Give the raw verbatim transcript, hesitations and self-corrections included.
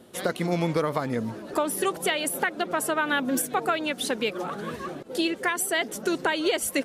Z takim umundurowaniem. Konstrukcja jest tak dopasowana, abym spokojnie przebiegła. Kilkaset tutaj jest tych